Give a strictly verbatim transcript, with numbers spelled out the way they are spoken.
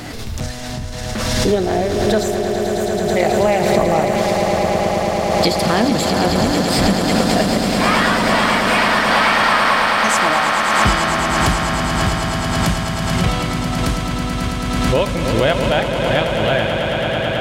You know, just that laugh a lot. Just homeless, That's what I was. Welcome to Outback Out Loud.